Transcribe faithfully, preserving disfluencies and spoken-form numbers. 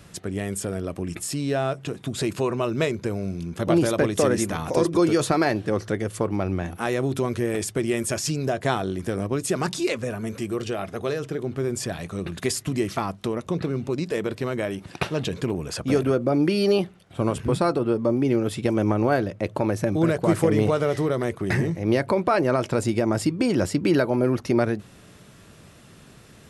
esperienza nella polizia, cioè tu sei formalmente un fai parte un della polizia di, di Stato, orgogliosamente, oltre che formalmente. Hai avuto anche esperienza sindacale all'interno della polizia, ma chi è veramente Igor Giarda? Quali altre competenze hai? Che studi hai fatto? Raccontami un po' di te, perché magari la gente lo vuole sapere. Io ho due bambini, sono sposato, due bambini, uno si chiama Emanuele e come sempre uno è qui fuori mi... inquadratura, ma è qui e mi accompagna, l'altra si chiama Sibilla. Sibilla, come l'ultima re...